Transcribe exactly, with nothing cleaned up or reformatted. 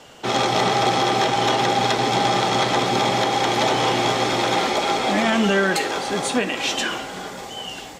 And there it is, it's finished.